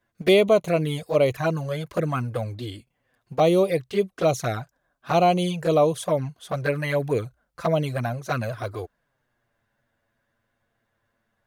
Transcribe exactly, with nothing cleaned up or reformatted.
बे बाथ्रानि अरायथा नङै फोरमान दं दि बाय'एक्टिव ग्लासआ हारानि गोलाव सम सन्देरनायावबो खामानिगोनां जानो हागौ।